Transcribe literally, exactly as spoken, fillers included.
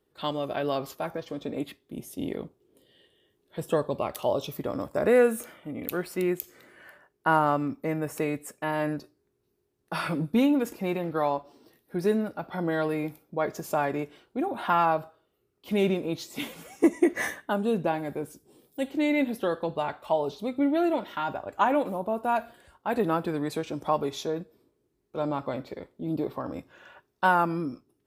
Kamala, I love the fact that she went to an H B C U, historical Black college, if you don't know what that is, in universities um, in the States. And uh, being this Canadian girl who's in a primarily white society, we don't have Canadian H C. I'm just dying at this. Like Canadian historical Black colleges. We, we really don't have that. Like, I don't know about that. I did not do the research and probably should, but I'm not going to. You can do it for me. Um,